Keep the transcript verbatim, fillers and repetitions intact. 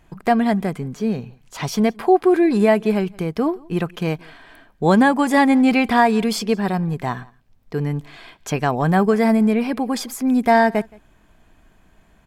덕담을 한다든지 자신의 포부를 이야기할 때도 이렇게 원하고자 하는 일을 다 이루시기 바랍니다. 또는 제가 원하고자 하는 일을 해보고 싶습니다.